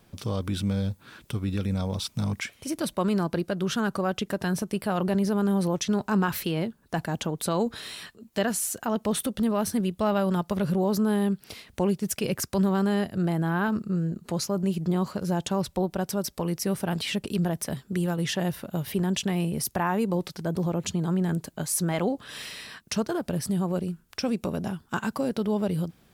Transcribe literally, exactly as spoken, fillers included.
to, aby sme to videli na vlastné oči. Ty si to spomínal, prípad Dušana Kováčika, ten sa týka organizovaného zločinu a mafie Takáčovcov. Teraz ale postupne vlastne vyplávajú na povrch rôzne politicky exponované mená. V posledných dňoch začal spolupracovať s políciou František Imrece, bývalý šéf finančnej správy, bol to teda dlhoročný nominant Smeru. Čo teda presne hovorí? Čo vypovedá? A ako je to dôveryhodné?